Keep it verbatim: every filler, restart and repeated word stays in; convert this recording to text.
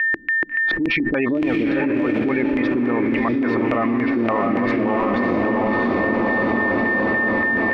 В случае Тайваня заслуживает более пристального внимания со стороны международного сообщества.